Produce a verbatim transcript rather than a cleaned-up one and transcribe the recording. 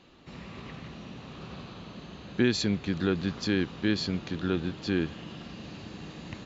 песенки для детей песенки для детей